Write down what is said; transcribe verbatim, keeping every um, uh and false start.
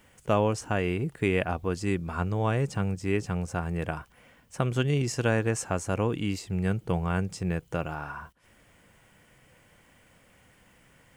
사월 사이 그의 아버지 마노아의 장지에 장사하니라. 삼손이 이스라엘의 사사로 이십 년 동안 지냈더라.